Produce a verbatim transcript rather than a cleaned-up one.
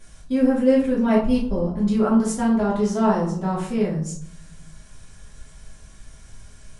You have lived with my people, and you understand our desires and our fears.